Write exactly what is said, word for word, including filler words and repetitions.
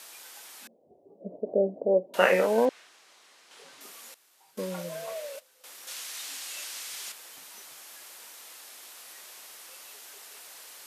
Ito po tayo. Hmm.